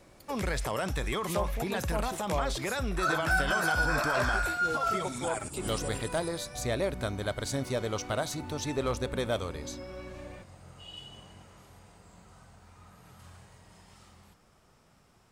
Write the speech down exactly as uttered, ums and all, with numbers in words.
Un restaurante diurno y la terraza más grande de Barcelona junto al mar. Opium Mar. Los vegetales se alertan de la presencia de los parásitos y de los depredadores.